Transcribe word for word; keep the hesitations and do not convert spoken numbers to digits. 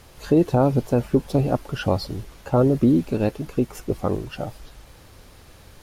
Creta wird sein Flugzeug abgeschossen, Carnaby gerät in Kriegsgefangenschaft.